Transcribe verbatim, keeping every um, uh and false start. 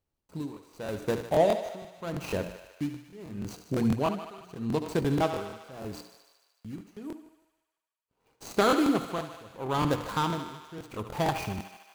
Lewis says that all true friendship begins when one person looks at another and says, "You too?" Starting a friendship around a common interest or passion